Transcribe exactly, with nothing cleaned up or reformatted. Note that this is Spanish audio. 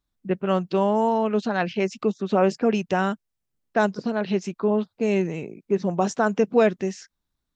De pronto los analgésicos, tú sabes que ahorita tantos analgésicos que, que son bastante fuertes,